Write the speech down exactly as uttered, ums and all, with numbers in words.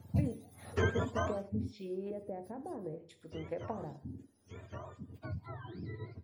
É isso. Você quer assistir até acabar, né? Tipo, não quer parar.